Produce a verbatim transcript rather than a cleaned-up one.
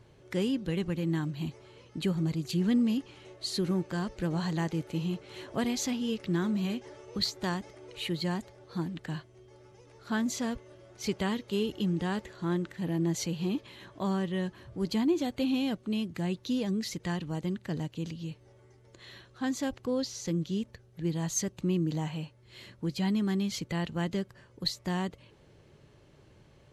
कई बड़े बड़े नाम हैं जो हमारे जीवन में सुरों का प्रवाह ला देते हैं, और ऐसा ही एक नाम है उस्ताद शुजात खान का। खान साहब सितार के इमदाद खान घराना से हैं और वो जाने जाते हैं अपने गायकी अंग सितार वादन कला के लिए। खान साहब को संगीत विरासत में मिला है। वो जाने माने सितार वादक उस्ताद